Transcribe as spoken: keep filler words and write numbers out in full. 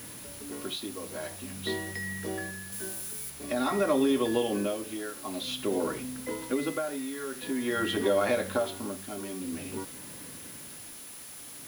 the Percivo vacuums. And I'm going to leave a little note here on a story. It was about a year or two years ago. I had a customer come in to me.